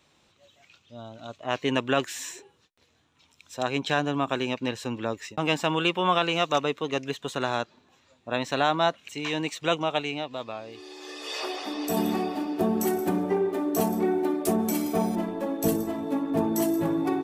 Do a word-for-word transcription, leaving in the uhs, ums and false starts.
Yan, at atin na vlogs sa aking channel mga Kalingap, Nelson Vlogs. Hanggang sa muli po mga Kalingap, bye bye po, God bless po sa lahat. Maraming salamat, see you next vlog mga Kalingap, bye bye.